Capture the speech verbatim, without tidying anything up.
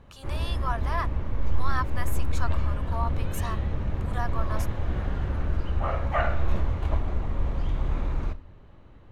किनै गर्दा म आफ्ना शिक्षकहरूको अपेक्षा पूरा गर्न